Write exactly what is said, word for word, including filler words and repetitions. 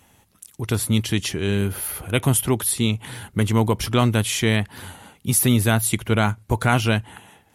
uczestniczyć w rekonstrukcji, będzie mogła przyglądać się inscenizacji, która pokaże